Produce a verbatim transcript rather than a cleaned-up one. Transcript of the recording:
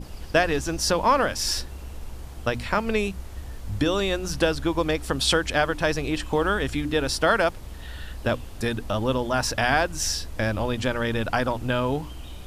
that isn't so onerous. Like, how many billions does Google make from search advertising each quarter? If you did a startup that did a little less ads and only generated, I don't know,